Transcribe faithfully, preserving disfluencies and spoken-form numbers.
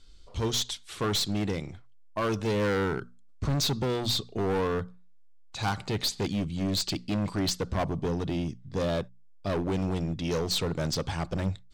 post first meeting, are there principles or tactics that you've used to increase the probability that a win-win deal sort of ends up happening?